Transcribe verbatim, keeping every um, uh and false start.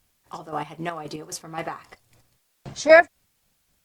although I had no idea it was for my back. Sheriff